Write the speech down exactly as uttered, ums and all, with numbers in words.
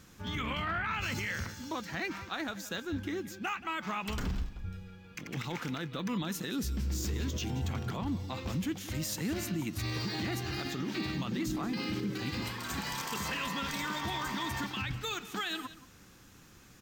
You're out of here! But Hank, I have seven kids. Not my problem. Oh, how can I double my sales? Sales Genie dot com. A hundred free sales leads. Yes, absolutely. Monday's fine. Thank you. The Salesman of the Year award goes to my good friend...